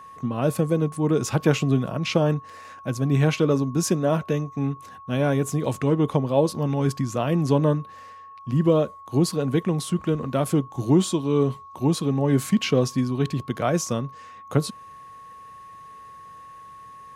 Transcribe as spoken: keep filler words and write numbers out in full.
Mal verwendet wurde. Es hat ja schon so den Anschein, als wenn die Hersteller so ein bisschen nachdenken, naja, jetzt nicht auf Teufel komm raus, immer neues Design, sondern lieber größere Entwicklungszyklen und dafür größere, größere neue Features, die so richtig begeistern. Könntest du